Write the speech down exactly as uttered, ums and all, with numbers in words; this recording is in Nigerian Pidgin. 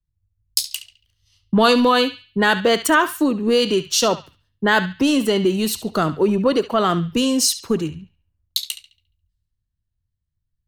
Moi moi na better food wey dey chop. Na beans dem dey use cook am. Oyinbo dey call am beans pudding.